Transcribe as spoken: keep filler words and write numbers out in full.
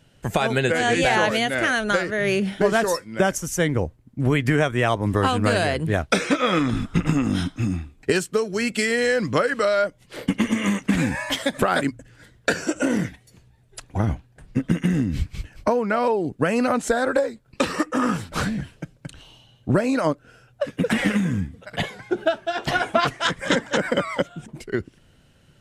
For five oh, minutes. Uh, yeah, I mean, that's that. kind of not they, very... Well, that's that. that's the single. We do have the album version oh, right good. here. Yeah. It's the weekend, baby. Friday. Wow. Oh, no. Rain on Saturday? Rain on... Dude.